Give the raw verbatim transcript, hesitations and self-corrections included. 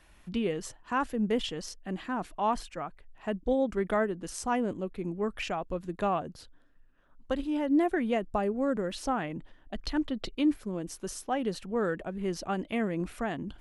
Diaz, half ambitious and half awestruck, had bold regarded the silent-looking workshop of the gods, but he had never yet by word or sign attempted to influence the slightest word of his unerring friend.